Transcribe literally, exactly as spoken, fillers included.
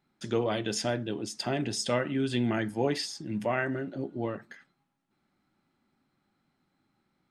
ago, I decided it was time to start using my voice environment at work.